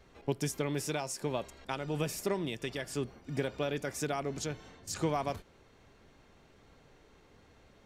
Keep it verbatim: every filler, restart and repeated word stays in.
Pod ty stromy se dá schovat. A nebo ve stromě, teď jak jsou grapplery, tak se dá dobře schovávat.